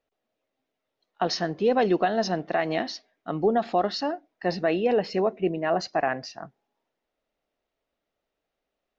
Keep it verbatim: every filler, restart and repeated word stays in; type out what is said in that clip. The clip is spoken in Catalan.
El sentia bellugant les entranyes amb una força que esvaïa la seua criminal esperança.